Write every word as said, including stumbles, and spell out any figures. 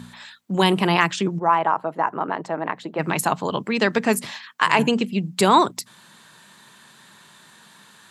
when can I actually ride off of that momentum and actually give myself a little breather? Because I think if you don't